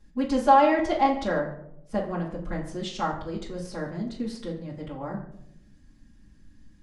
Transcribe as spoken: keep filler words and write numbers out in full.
"We desire to enter," said one of the princes sharply to a servant who stood near the door.